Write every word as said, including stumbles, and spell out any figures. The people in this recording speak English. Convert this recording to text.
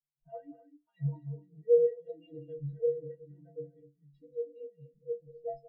I hope you enjoy it.